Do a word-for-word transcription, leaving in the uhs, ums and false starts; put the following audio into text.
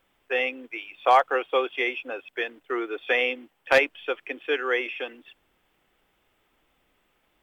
thing. The Soccer Association has been through the same types of considerations.